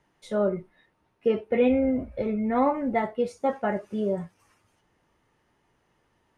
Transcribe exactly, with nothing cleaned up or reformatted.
Sol, que pren el nom d'aquesta partida.